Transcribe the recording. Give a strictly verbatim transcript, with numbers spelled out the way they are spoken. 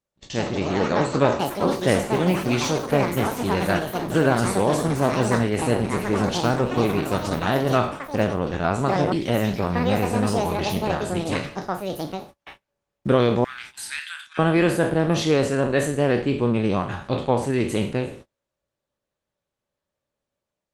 četiri hiljade osoba, od testiranih više od petnaest hiljada. Za danas u osam zakazana je sednica kriznog štaba koji bi, kako je najavljeno, trebalo da razmatra i eventualne mjere za novogodišnje praznike. Broj oboljelih u svetu od koronavirusa premašio je sedamdeset devet i po miliona. Od posljedica infekcije